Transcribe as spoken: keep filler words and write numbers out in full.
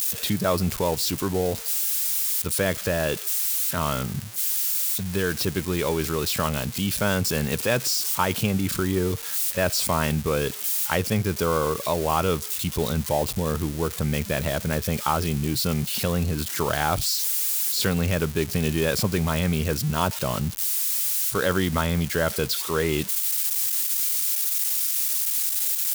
two thousand twelve Super Bowl. The fact that um, they're typically always really strong on defense. And if that's eye candy for you, that's fine. But I think that there are a lot of people in Baltimore who work to make that happen. I think Ozzie Newsome killing his drafts certainly had a big thing to do that. Something Miami has not done. For every Miami draft that's great,